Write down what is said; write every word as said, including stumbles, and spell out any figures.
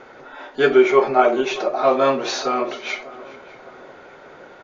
e do jornalista Alan dos Santos.